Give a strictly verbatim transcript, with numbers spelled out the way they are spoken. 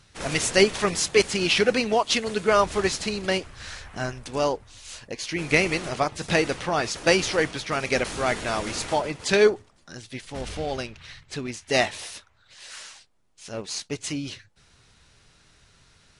A mistake from Spitty. He should have been watching underground for his teammate. And, well, Extreme Gaming have had to pay the price. Base Raper's trying to get a frag now. He spotted two as before falling to his death. So Spitty